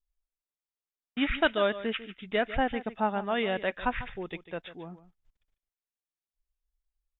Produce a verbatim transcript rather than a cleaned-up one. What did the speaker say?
Dies verdeutlicht die derzeitige Paranoia der Castro-Diktatur.